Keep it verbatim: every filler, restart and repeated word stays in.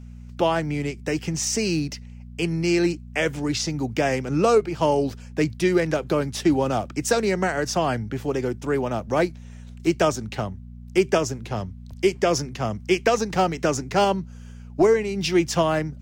Bayern Munich, they concede in nearly every single game. And lo and behold, they do end up going two one up. It's only a matter of time before they go three one up, right? It doesn't come. It doesn't come. It doesn't come. It doesn't come. It doesn't come. We're in injury time.